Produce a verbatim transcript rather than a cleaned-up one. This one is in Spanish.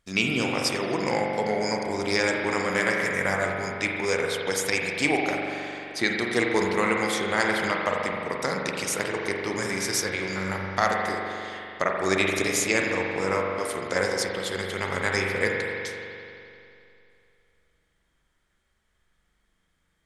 niño hacia uno, cómo uno podría de alguna manera generar algún tipo de respuesta inequívoca. Siento que el control emocional es una parte importante y quizás lo que tú me dices sería una gran parte para poder ir creciendo, poder afrontar esas situaciones de una manera diferente.